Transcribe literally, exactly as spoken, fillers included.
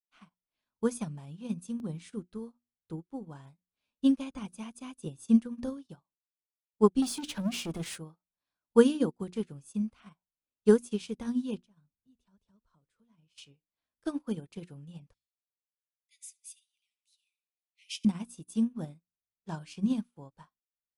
嗨，我想埋怨经文数多，读不完，应该大家加减心中都有。我必须诚实地说，我也有过这种心态，尤其是当业障一条条跑出来时，更会有这种念头。但松懈一两天，还是拿起经文，老实念佛吧。